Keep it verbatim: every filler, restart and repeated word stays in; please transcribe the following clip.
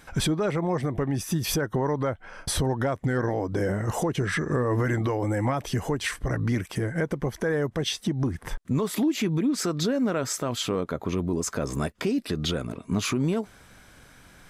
Сюда же можно поместить всякого рода суррогатные роды. Хочешь в арендованной матке, хочешь в пробирке. Это, повторяю, почти быт. Но случай Брюса Дженнера, ставшего, как уже было сказано, Кейтли Дженнер, нашумел.